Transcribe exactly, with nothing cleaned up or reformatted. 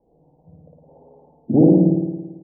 When